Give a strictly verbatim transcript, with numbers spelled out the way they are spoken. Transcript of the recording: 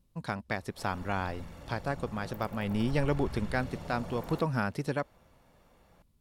ต้องขังแปดสิบสามรายภายใต้กฎหมายฉบับใหม่นี้ยังระบุถึงการติดตามตัวผู้ต้องหาที่จะรับ